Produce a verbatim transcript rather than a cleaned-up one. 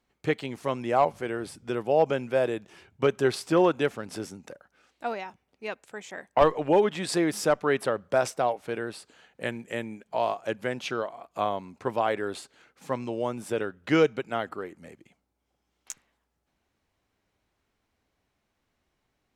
picking from the outfitters that have all been vetted, but there's still a difference, isn't there? Oh, yeah. Yep, for sure. Our, what would you say separates our best outfitters and, and uh, adventure um, providers from the ones that are good but not great, maybe?